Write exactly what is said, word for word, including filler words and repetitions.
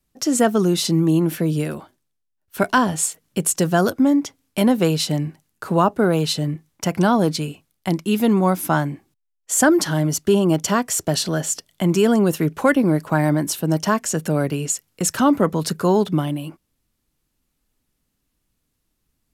What does evolution mean for you? For us, it's development, innovation, cooperation, technology, and even more fun. Sometimes being a tax specialist and dealing with reporting requirements from the tax authorities is comparable to gold mining.